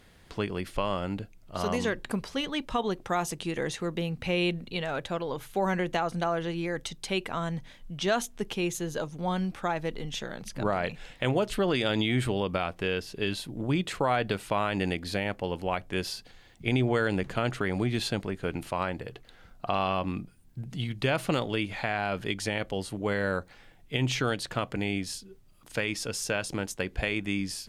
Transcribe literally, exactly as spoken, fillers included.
completely fund. So um, these are completely public prosecutors who are being paid, you know, a total of four hundred thousand dollars a year to take on just the cases of one private insurance company. Right. And what's really unusual about this is we tried to find an example of like this anywhere in the country, and we just simply couldn't find it. Um, you definitely have examples where insurance companies face assessments. They pay these